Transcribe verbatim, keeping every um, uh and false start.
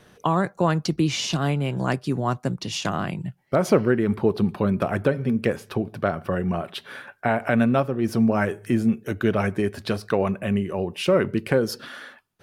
aren't going to be shining like you want them to shine. That's a really important point that I don't think gets talked about very much. Uh, and another reason why it isn't a good idea to just go on any old show, because